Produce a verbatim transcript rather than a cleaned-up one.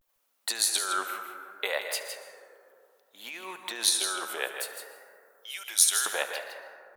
deserve it. You deserve it. You deserve it.